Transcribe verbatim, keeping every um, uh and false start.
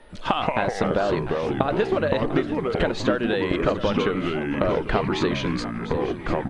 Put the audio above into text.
Huh. Has some value. Uh, this one uh, kind of started a, a bunch of uh, conversations